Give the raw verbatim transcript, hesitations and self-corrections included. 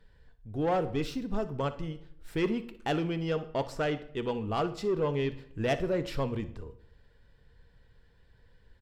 গোয়ার বেশিরভাগ মাটি ফেরিক অ্যালুমিনিয়াম অক্সাইড এবং লালচে রঙের ল্যাটেরাইট সমৃদ্ধ।